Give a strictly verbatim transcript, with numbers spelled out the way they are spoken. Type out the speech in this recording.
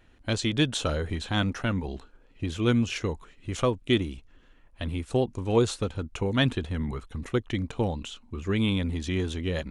As he did so, his hand trembled, his limbs shook, he felt giddy, and he thought the voice that had tormented him with conflicting taunts was ringing in his ears again.